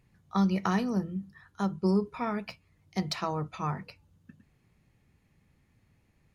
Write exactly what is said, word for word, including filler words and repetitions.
On the island are Blue Park and Tower Park.